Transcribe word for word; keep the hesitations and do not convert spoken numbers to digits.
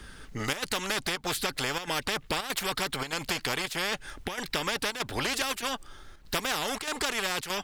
મેં તમને તે પુસ્તક લેવા માટે પાંચ વખત વિનંતી કરી છે, પણ તમે તેને ભૂલી જાઓ છો. તમે આવું કેમ કરી રહ્યા છો?